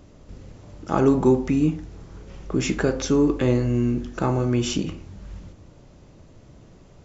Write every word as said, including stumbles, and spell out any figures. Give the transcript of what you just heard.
Alu Gobi Kushikatsu and Kamameshi